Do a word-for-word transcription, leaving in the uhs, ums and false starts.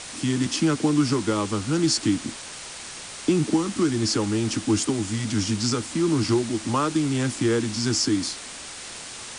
que ele tinha quando jogava RuneScape. Enquanto ele inicialmente postou vídeos de desafio no jogo Madden N F L dezesseis.